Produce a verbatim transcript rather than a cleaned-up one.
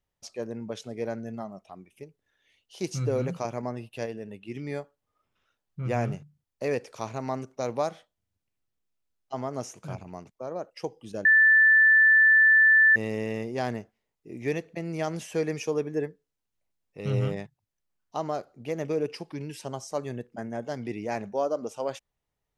askerlerin başına gelenlerini anlatan bir film. Hiç Hı de öyle hı. kahramanlık hikayelerine girmiyor. Hı hı. Yani evet kahramanlıklar var ama nasıl Evet. kahramanlıklar var? Çok güzel. Ee, yani e, yönetmenini yanlış söylemiş olabilirim. Hı hı. Ee, ama gene böyle çok ünlü sanatsal yönetmenlerden biri. Yani bu adam da savaş